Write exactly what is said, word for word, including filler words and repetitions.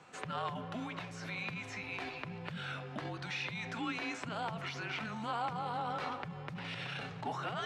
Сна у буднім світі, у душі твоїй завжди жила. Кохання